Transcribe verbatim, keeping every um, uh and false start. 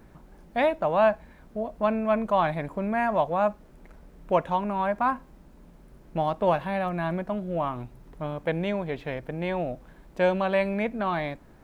เอ๊ะแต่ว่าวันวันก่อนเห็นคุณแม่บอกว่าปวดท้องน้อยปะหมอตรวจให้แล้วนะไม่ต้องห่วงเออเป็นนิ่วเฉยๆเป็นนิ่วเจอมะเร็งนิดหน่อย